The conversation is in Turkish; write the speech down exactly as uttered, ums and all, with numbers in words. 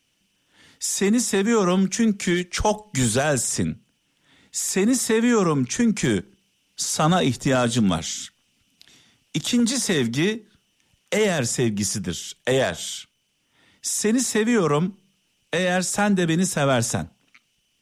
Seni seviyorum çünkü çok güzelsin. Seni seviyorum çünkü sana ihtiyacım var. İkinci sevgi eğer sevgisidir. Eğer. Seni seviyorum eğer sen de beni seversen.